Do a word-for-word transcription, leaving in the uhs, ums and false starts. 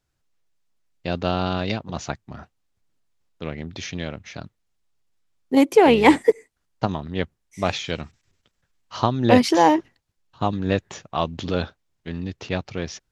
Ya da yapmasak mı? Dur bakayım, düşünüyorum şu an. Ne diyorsun ya? Ee, tamam, yap başlıyorum. Hamlet. Başlar. Hamlet adlı ünlü tiyatro eseri